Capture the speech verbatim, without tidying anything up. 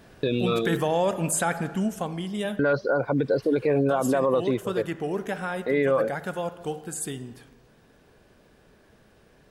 und bewahr und segne du Familien, dass sie Ort von der Geborgenheit und von der Gegenwart Gottes sind.